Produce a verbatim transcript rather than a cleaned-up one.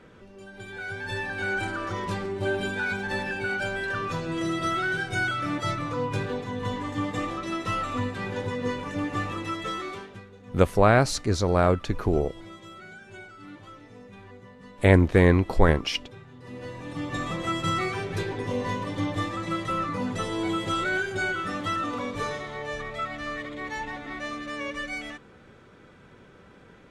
The flask is allowed to cool and then quenched.